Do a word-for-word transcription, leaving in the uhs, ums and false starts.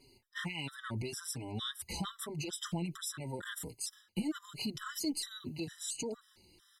half our business in our life come from just twenty percent of our efforts. In the book, he dives into the story